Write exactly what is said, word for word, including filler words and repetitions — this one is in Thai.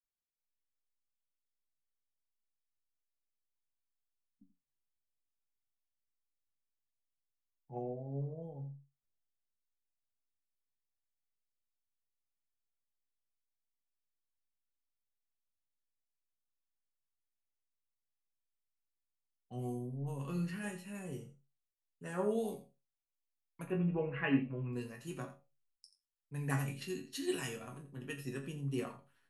โอ้โอ้เออใช่ใช่แล้วมันจะมีวงไทยอีกวงหนึ่งอะที่แบบดังๆอีกชื่อชื่ออะไรวะมันมันจะเป็นศิลปินเดี่ยว